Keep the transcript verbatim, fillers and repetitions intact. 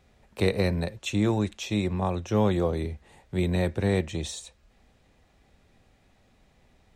ke en ĉiuj ĉi malĝojoj vi ne preĝis.